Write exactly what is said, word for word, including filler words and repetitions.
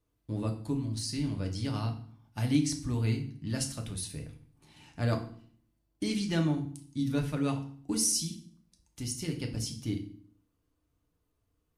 on va commencer, on va dire, à aller explorer la stratosphère. Alors, évidemment, il va falloir aussi tester la capacité